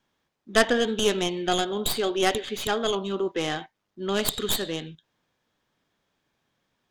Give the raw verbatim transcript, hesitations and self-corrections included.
Data d'enviament de l'anunci al Diari Oficial de la Unió Europea: no és procedent.